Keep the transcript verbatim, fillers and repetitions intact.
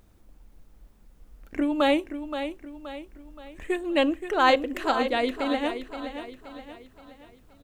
รู้ไหมรู้ไหมรู้ไหมรู้ไหมเรื่องนั้นกลายเป็นข่าวใหญ่ไปแล้ว